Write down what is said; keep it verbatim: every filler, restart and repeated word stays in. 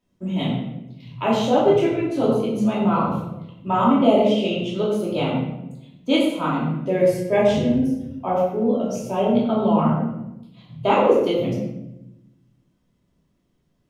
for him. I shoved the dripping toast into my mouth. Mom and Dad exchange looks again. This time, their expressions are full of silent alarm. That was different.